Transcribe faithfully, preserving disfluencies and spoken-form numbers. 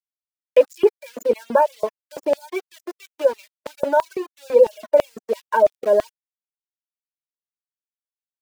Existen, sin embargo, sociedades y asociaciones cuyo nombre incluye la referencia a Australasia.